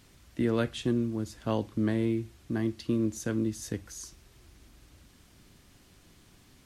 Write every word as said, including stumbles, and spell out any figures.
The election was held May nineteen seventy-six.